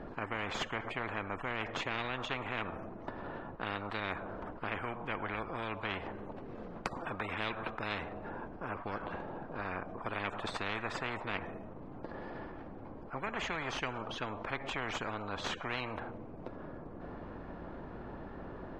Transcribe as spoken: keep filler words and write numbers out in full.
a very scriptural hymn, a very challenging hymn, and uh, I hope that we'll all be uh, be helped by uh, what uh, what I have to say this evening. I'm going to show you some some pictures on the screen.